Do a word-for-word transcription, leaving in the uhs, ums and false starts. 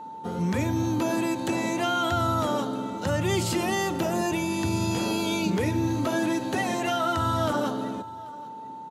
मिंबर तेरा अर्शे बरी, मिंबर